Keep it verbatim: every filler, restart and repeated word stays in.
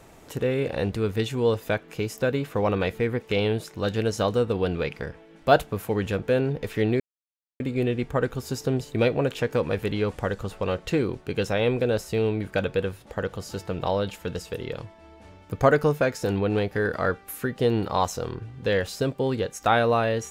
today and do a visual effect case study for one of my favorite games, Legend of Zelda: The Wind Waker. But before we jump in, if you're new to Unity particle systems, you might want to check out my video Particles one oh two, because I am going to assume you've got a bit of particle system knowledge for this video. The particle effects in Wind Waker are freaking awesome. They're simple yet stylized,